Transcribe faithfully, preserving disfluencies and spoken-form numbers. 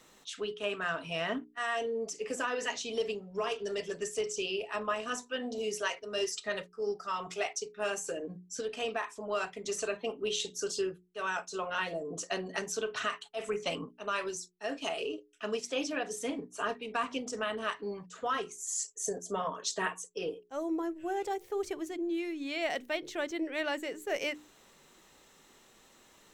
we came out here, and because I was actually living right in the middle of the city, and my husband, who's like the most kind of cool, calm, collected person, sort of came back from work and just said, I think we should sort of go out to Long Island and, and sort of pack everything. And I was, okay. And we've stayed here ever since. I've been back into Manhattan twice since March. That's it. Oh my word, I thought it was a New Year adventure. I didn't realise it's... it.